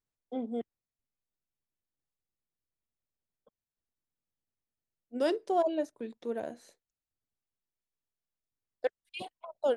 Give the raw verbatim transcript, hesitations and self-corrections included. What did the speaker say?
Ujú. No en todas las culturas. Sí,